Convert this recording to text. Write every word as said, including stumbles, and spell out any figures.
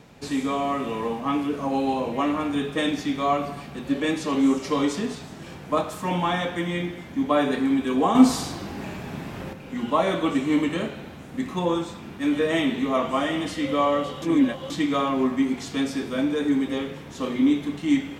Cigars or one hundred or one hundred ten cigars, it depends on your choices. But from my opinion, you buy the humidor once, you buy a good humidor, because in the end you are buying cigars. Cigar will be expensive than the humidor, so you need to keep